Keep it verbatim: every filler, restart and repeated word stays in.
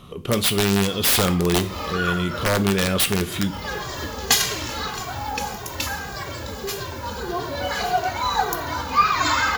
Pennsylvania Assembly, and he called me to ask me a few.